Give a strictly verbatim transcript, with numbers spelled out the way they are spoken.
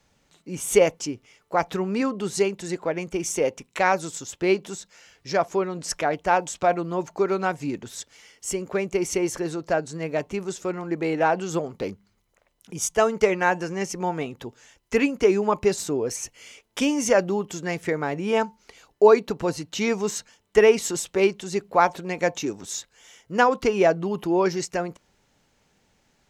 e sete, quatro mil duzentos e quarenta e sete casos suspeitos já foram descartados para o novo coronavírus. cinquenta e seis resultados negativos foram liberados ontem. Estão internadas nesse momento trinta e uma pessoas, quinze adultos na enfermaria, oito positivos, três suspeitos e quatro negativos. Na U T I adulto hoje estão